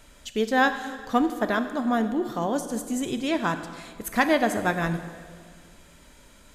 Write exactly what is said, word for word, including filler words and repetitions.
Später kommt verdammt nochmal ein Buch raus, das diese Idee hat. Jetzt kann er das aber gar nicht